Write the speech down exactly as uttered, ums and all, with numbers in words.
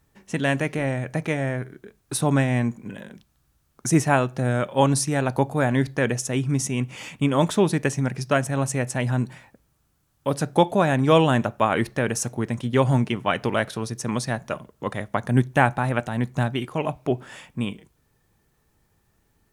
Silleen tekee, tekee someen sisältöä, on siellä koko ajan yhteydessä ihmisiin, niin onko sulla sitten esimerkiksi jotain sellaisia, että sä ihan, oot sä koko ajan jollain tapaa yhteydessä kuitenkin johonkin, vai tuleeko sulla sitten semmoisia, että okei, okay, vaikka nyt tää päivä tai nyt tää viikonloppu, niin